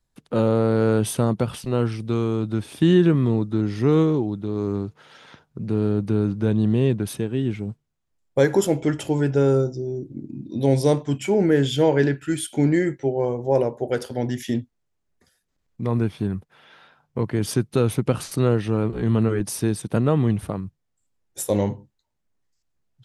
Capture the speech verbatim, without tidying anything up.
Euh, c'est un personnage de, de film ou de jeu ou de, de, de- d'animé, de série, je... Bah écoute, on peut le trouver de- de- dans un peu tout, mais genre, il est plus connu pour, euh, voilà, pour être dans des films. dans des films. Ok, c'est, euh, ce personnage euh, humanoïde, c'est, c'est un homme ou une femme? C'est un homme.